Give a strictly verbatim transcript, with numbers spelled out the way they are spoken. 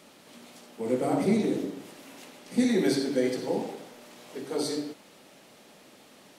What about helium? Helium is debatable because it